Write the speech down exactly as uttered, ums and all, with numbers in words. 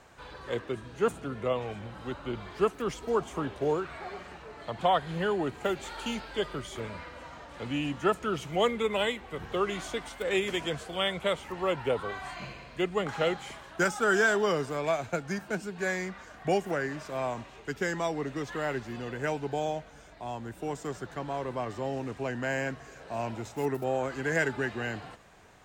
At the Drifter Dome with the Drifter Sports Report. I'm talking here with Coach Keith Dickerson. The Drifters won tonight, the thirty-six to eight against the Lancaster Red Devils. Good win, Coach. Yes, sir. Yeah, it was a, lot, a defensive game both ways. Um, they came out with a good strategy. You know, they held the ball. Um, they forced us to come out of our zone to play man, um, just slow the ball, and they had a great game.